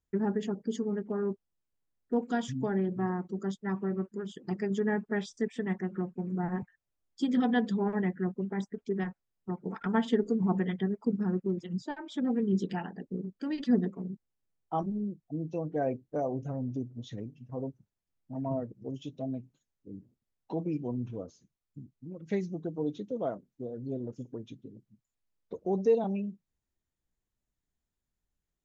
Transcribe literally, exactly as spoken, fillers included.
এভাবে সবকিছু মনে করো প্রকাশ করে বা প্রকাশ না করে, বা প্রস- এক একজনের পারসেপশন এক এক রকম, বা চিন্তা ভাবনার ধরন একরকম, পার্সপেক্টিভ একরকম। আমার সেরকম হবে না, এটা আমি খুব ভালো করে জানি। So, আমি সেভাবে নিজেকে আলাদা করি। তুমি কিভাবে করো? আমি আমি তোমাকে আরেকটা উদাহরণ দিয়ে বুঝাই। ধরো আমার পরিচিত অনেক এই কবি বন্ধু আছে, ফেসবুকে পরিচিত বা রিয়েল লাইফে পরিচিত। তো ওদের আমি